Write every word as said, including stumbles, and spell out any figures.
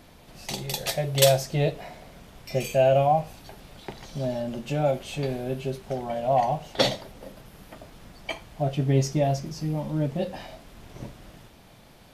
See your head gasket, take that off, then the jug should just pull right off. Watch your base gasket so you don't rip it.